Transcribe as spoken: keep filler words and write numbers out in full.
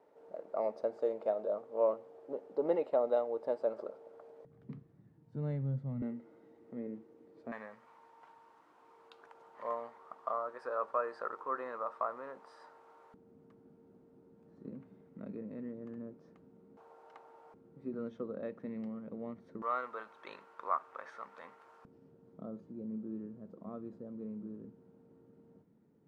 on ten second countdown, or the minute countdown with ten seconds left. So now you put phone in. I mean, sign in. Well, uh, like I said, I'll probably start recording in about five minutes. See, not getting any internet. You see, it doesn't show the X anymore. It wants to run, but it's being blocked by something. Obviously getting booted. That's obviously I'm getting booted.